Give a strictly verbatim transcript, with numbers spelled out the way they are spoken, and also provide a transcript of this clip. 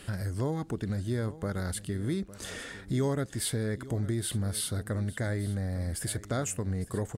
εδώ από την Αγία Παρασκευή. Η ώρα της εκπομπής μας κανονικά είναι στις επτά στο μικρόφωνο